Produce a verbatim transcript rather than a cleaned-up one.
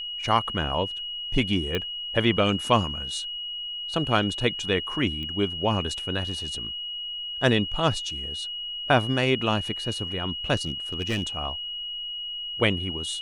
shark-mouthed, pig-eared, heavy-boned farmers sometimes take to their creed with wildest fanaticism, and in past years have made life excessively unpleasant for the Gentile, when he was